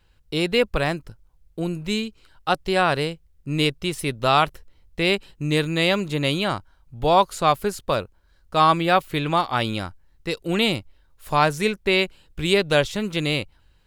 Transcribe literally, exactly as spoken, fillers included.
एह्‌दे परैंत्त उं'दी हत्यारे, नेति सिद्धार्थ ते निर्णयम् जनेहियां बॉक्स ऑफिस पर कामयाब फिल्मां आइयां ते उ'नें फ़ाज़िल ते प्रियदर्शन जनेह्